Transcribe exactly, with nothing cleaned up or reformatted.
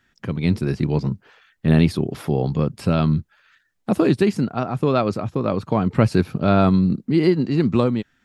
coming into this, he wasn't in any sort of form. But um, I thought it was decent. I, I thought that was I thought that was quite impressive. Um, it didn't, it didn't blow me